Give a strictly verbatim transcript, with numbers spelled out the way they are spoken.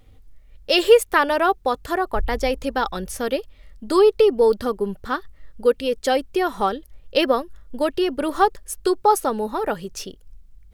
ଏହି ସ୍ଥାନର ପଥର କଟାଯାଇଥିବା ଅଂଶରେ ଦୁଇଟି ବୌଦ୍ଧ ଗୁମ୍ଫା, ଗୋଟିଏ ଚୈତ୍ୟ ହଲ୍ ଏବଂ ଗୋଟିଏ ବୃହତ୍ ସ୍ତୂପ ସମୂହ ରହିଛି ।